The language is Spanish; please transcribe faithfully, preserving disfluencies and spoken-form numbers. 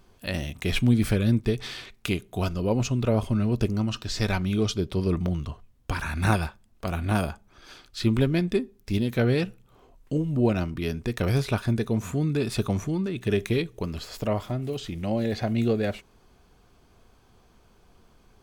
Eh, que es muy diferente que cuando vamos a un trabajo nuevo tengamos que ser amigos de todo el mundo. Para nada, para nada. Simplemente tiene que haber un buen ambiente, que a veces la gente confunde, se confunde y cree que cuando estás trabajando, si no eres amigo de